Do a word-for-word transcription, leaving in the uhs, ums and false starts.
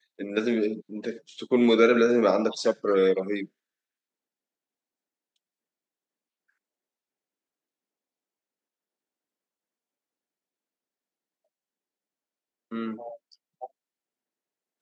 إن لازم ي أنت تكون مدرب لازم يبقى عندك صبر رهيب. إمم.